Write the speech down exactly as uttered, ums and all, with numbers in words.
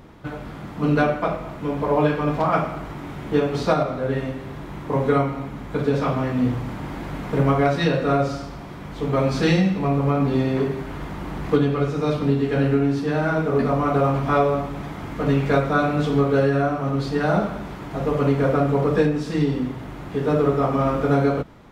mendapat memperoleh manfaat yang besar dari program kerjasama ini. Terima kasih atas sumbangsi teman-teman di Universitas Pendidikan Indonesia, terutama dalam hal peningkatan sumber daya manusia atau peningkatan kompetensi kita, terutama tenaga pendidik.